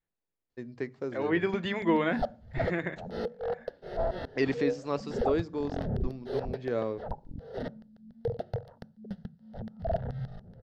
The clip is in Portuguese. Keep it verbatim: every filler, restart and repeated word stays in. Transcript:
Não tem o que fazer. É o ídolo de um gol, né? Ele fez os nossos dois gols do, do Mundial.